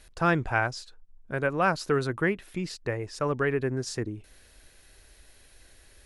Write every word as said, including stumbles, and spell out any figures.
Time passed, and at last there was a great feast day celebrated in the city.